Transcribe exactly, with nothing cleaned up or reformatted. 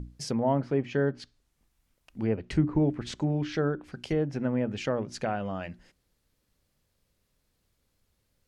some long sleeve shirts. We have a Too Cool for School shirt for kids, and then we have the Charlotte Skyline.